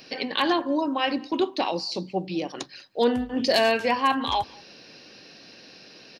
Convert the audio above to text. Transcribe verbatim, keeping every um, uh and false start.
in aller Ruhe mal die Produkte auszuprobieren. Und äh, wir haben auch